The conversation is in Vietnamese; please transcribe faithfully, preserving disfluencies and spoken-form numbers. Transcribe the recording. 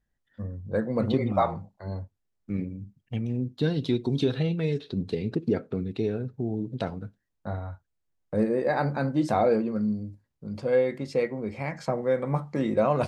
Ừ, để của mình Nói cũng chung yên là tâm. À, ừ, em chứ chưa cũng chưa thấy mấy tình trạng cướp giật rồi này kia ở khu Vũng Tàu đâu. à. Thì anh anh chỉ sợ ví dụ như mình mình thuê cái xe của người khác xong cái nó mất cái gì đó là